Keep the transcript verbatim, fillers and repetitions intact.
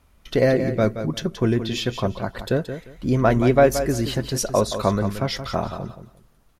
er über gute politische Kontakte, die ihm ein jeweils gesichertes Auskommen versprachen.